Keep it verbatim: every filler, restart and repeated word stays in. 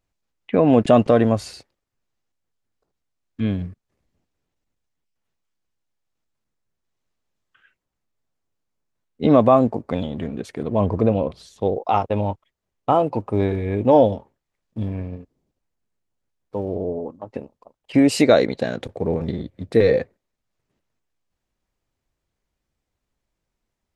今日もちゃんとあります。うん。今、バンコクにいるんですけど、バンコクでもそう、あ、でも、バンコクの、うんと、なんていうのかな、旧市街みたいなところにいて、